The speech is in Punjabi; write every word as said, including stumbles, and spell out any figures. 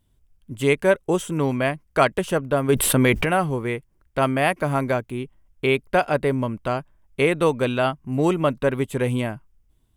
ਜੇਕਰ ਉਸ ਨੂੰ ਮੈਂ ਘੱਟ ਸ਼ਬਦਾਂ ਵਿੱਚ ਸਮੇਟਣਾ ਹੋਵੇ ਤਾਂ ਮੈਂ ਕਹਾਂਗਾ ਕਿ ਏਕਤਾ ਅਤੇ ਮਮਤਾ ਇਹ ਦੋ ਗੱਲਾਂ ਮੂਲ ਮੰਤਰ ਵਿੱਚ ਰਹੀਆਂ।